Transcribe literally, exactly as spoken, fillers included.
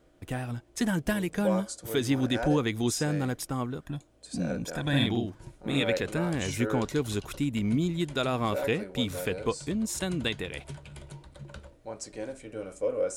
Là. Tu sais, dans le temps à l'école, là, vous faisiez vos dépôts avec vos scènes dans la petite enveloppe. Là. Mmh, c'était bien beau. Mais avec le temps, ce vieux compte-là vous a coûté des milliers de dollars en frais, puis vous ne faites pas une scène d'intérêt.